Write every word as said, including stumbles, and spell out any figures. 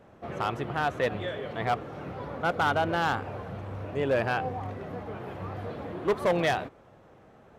สามสิบห้าเซนนะครับหน้าตาด้านหน้านี่เลยฮะรูปทรงเนี่ย